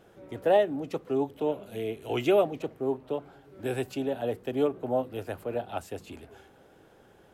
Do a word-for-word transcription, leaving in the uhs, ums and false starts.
que traen muchos productos eh, o llevan muchos productos desde Chile al exterior como desde afuera hacia Chile.